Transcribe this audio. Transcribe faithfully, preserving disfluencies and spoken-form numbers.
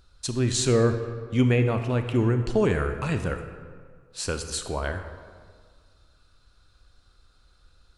"So please, sir, you may not like your employer either," says the squire.